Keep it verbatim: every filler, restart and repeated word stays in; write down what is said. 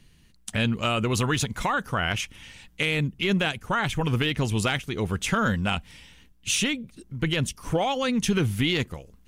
And uh, there was a recent car crash, and in that crash, one of the vehicles was actually overturned. Now, she begins crawling to the vehicle,